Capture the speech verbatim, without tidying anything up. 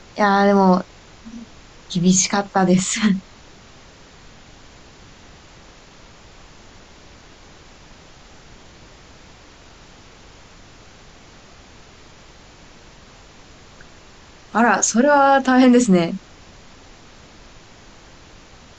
いやーでも、厳しかったです。あら、それは大変ですね。